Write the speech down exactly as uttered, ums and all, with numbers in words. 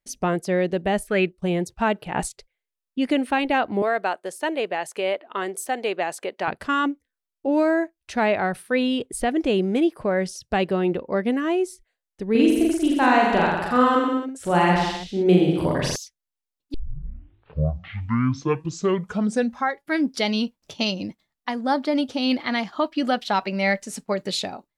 sponsor the Best Laid Plans podcast. You can find out more about the Sunday Basket on sunday basket dot com or try our free seven-day mini course by going to organize three sixty-five dot com slash mini course. Today's episode comes in part from Jenni Kayne. I love Jenni Kayne, and I hope you love shopping there to support the show.